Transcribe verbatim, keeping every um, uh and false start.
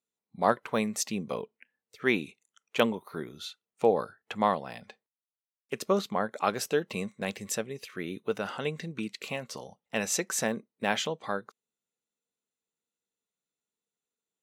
Mark Twain Steamboat. three. Jungle Cruise. four. Tomorrowland. It's postmarked August thirteenth, nineteen seventy-three, with a Huntington Beach cancel and a six cent National Park